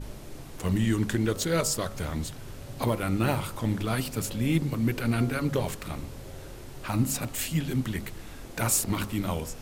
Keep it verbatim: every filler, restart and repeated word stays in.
Familie und Kinder zuerst, sagte Hans. Aber danach kommt gleich das Leben und Miteinander im Dorf dran. Hans hat viel im Blick. Das macht ihn aus.